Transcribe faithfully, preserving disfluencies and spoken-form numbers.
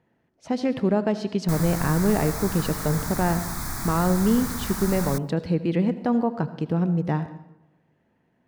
사실 돌아가시기 전에 암을 앓고 계셨던 터라 마음이 죽음에 먼저 대비를 했던 것 같기도 합니다.